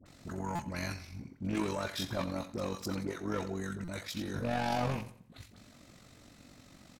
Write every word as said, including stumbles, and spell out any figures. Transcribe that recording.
world, man. New election coming up, though. It's going to get real weird next year. Yeah.